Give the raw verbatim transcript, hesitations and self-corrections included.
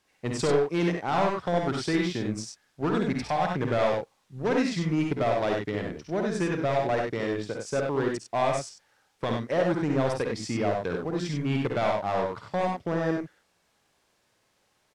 And so in our conversations, we're going to be talking about what is unique about LifeVantage. What is it about LifeVantage that separates us from everything else that you see out there? What is unique about our comp plan?